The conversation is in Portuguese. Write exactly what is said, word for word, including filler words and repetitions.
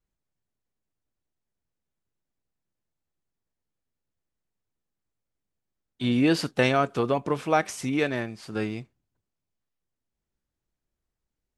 E isso tem ó, toda uma profilaxia, né, nisso daí.